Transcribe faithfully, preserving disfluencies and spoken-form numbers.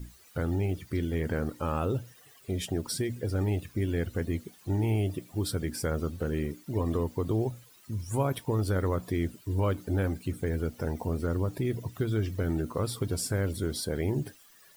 négy pilléren áll és nyugszik, ez a négy pillér pedig négy huszadik századbeli gondolkodó, vagy konzervatív, vagy nem kifejezetten konzervatív. A közös bennük az, hogy a szerző szerint